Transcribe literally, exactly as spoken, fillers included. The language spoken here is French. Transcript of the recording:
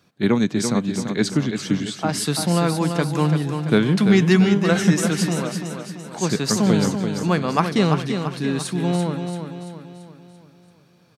Et là, on était servi. Donc, est-ce que j'ai touché juste? Ah, ce son-là, gros, il tape dans le mille. T'as vu? Tous mes démons, là, c'est ce son-là. Gros, ce son, moi, il m'a marqué. Hein, je l'écoute souvent.